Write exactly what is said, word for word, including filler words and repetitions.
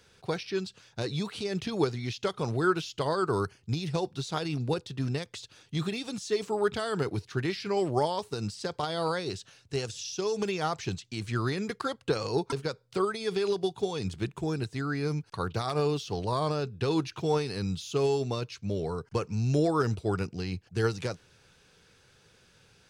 questions, uh, you can too, whether you're stuck on where to start or need help deciding what to do next. You can even save for retirement with traditional Roth and S E P I R As. They have so many options. If you're into crypto, they've got thirty available coins: Bitcoin, Ethereum, Cardano, Solana, Dogecoin, and so much more. But more importantly, they've got